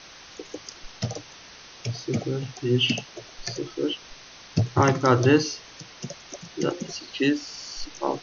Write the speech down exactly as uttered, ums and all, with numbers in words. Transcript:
sıfır bir sıfır I P adres sekiz altı